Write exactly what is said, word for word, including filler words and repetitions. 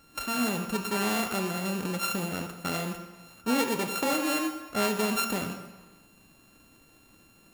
time to draw a line in the sand and you're either for him or against him.